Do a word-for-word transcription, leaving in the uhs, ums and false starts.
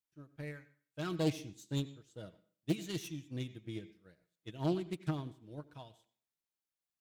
repair, foundations sink or settle. These issues need to be addressed. It only becomes more costly